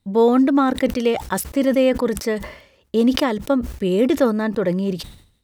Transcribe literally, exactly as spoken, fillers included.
Bond മാർക്കറ്റിലെ അസ്ഥിരതയെക്കുറിച്ച് എനിക്ക് അൽപ്പം പേടി തോന്നാൻ തുടങ്ങിയിരിക്കുന്നു.